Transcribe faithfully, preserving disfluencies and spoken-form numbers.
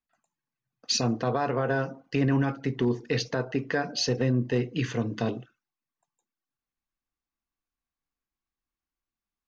Santa Bárbara tiene una actitud estática, sedente y frontal.